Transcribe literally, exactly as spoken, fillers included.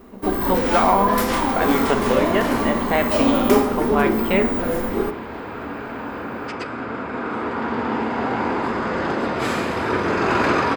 Cũng không rõ, tại vì phần mới nhất em xem thì không ai chết.